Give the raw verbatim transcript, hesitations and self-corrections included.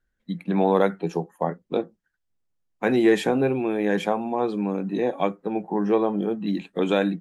İklim olarak da çok farklı. Hani yaşanır mı, yaşanmaz mı diye aklımı kurcalamıyor değil. Özellikle